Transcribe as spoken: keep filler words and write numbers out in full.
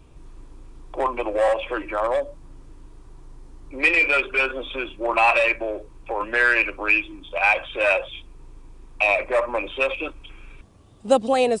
according to the Wall Street Journal. Many of those businesses were not able, for a myriad of reasons, to access uh, government assistance. The plan is